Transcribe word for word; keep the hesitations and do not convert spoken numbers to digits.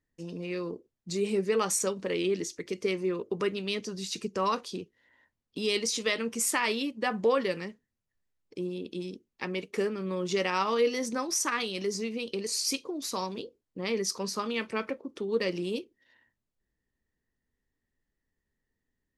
meio de revelação para eles, porque teve o, o banimento do TikTok e eles tiveram que sair da bolha, né? E, e americano, no geral, eles não saem, eles vivem, eles se consomem, né? Eles consomem a própria cultura ali.